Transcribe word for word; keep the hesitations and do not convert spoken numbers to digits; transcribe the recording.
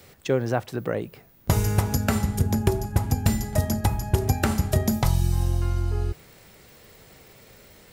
Join us after the break.